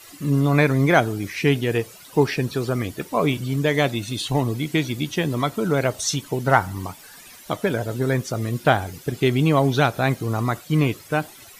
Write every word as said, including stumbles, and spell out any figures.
non ero in grado di scegliere coscienziosamente. Poi gli indagati si sono difesi dicendo ma quello era psicodramma, ma quella era violenza mentale, perché veniva usata anche una macchinetta